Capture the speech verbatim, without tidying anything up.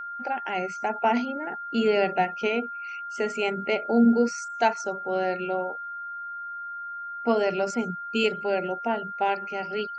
a esta página y de verdad que se siente un gustazo poderlo, poderlo sentir, poderlo palpar, qué rico.